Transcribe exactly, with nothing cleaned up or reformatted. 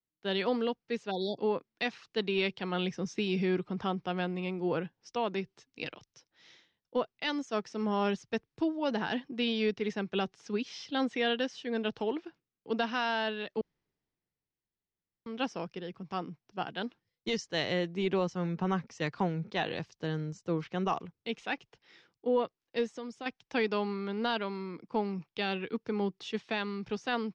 där i omlopp i Sverige, och efter det kan man liksom se hur kontantanvändningen går stadigt neråt. Och en sak som har spett på det här, det är ju till exempel att Swish lanserades tjugohundratolv. Och det här och andra saker i kontantvärlden. Just det, det är då som Panaxia konkar efter en stor skandal. Exakt. Och som sagt har ju de, när de konkar uppemot tjugofem procent